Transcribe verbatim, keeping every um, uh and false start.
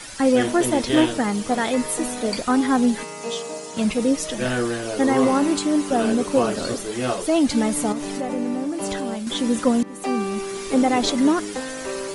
I therefore said to my friend that I insisted on having introduced to her, and I wanted to and fro in the corridors, saying to myself that in a moment's time she was going to see me, and that I should not